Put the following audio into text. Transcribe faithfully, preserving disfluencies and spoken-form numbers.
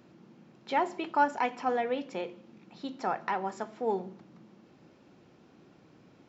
Just because I tolerated, he thought I was a fool.